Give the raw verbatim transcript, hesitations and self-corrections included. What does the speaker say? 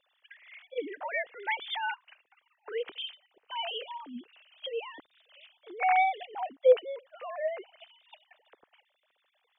in order for my shop, which I am. So yes, then my business card.